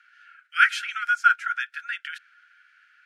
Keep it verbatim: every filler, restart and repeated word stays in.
Well, actually, you know, that's not true. They, didn't they do...